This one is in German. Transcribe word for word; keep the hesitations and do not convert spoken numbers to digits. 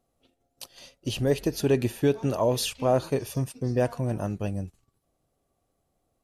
Ich möchte zu der geführten Aussprache fünf Bemerkungen anbringen.